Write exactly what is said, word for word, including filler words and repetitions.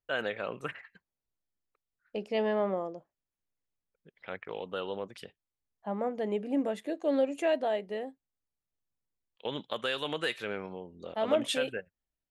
Bir tane kaldı. Ekrem İmamoğlu. Kanka o aday olamadı ki. Tamam da ne bileyim başka yok. Onlar üç adaydı. Oğlum aday olamadı Ekrem İmamoğlu'nda. Adam Tamam şey içeride.